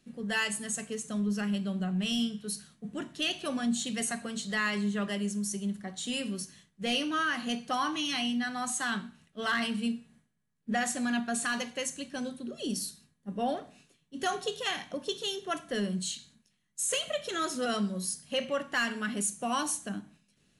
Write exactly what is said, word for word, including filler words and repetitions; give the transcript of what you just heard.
dificuldades nessa questão dos arredondamentos, o porquê que eu mantive essa quantidade de algarismos significativos, dei uma retomem aí na nossa live da semana passada que está explicando tudo isso, tá bom? Então, o que que é, o que que é importante? Sempre que nós vamos reportar uma resposta,